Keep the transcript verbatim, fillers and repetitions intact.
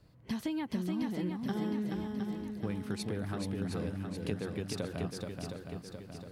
Nothing at the nothing moment. Nothing, nothing, nothing, nothing. Waiting for Spare Halloween to get their good stuff out.